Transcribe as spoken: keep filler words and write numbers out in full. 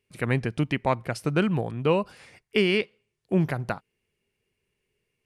praticamente tutti i podcast del mondo, e un cantante.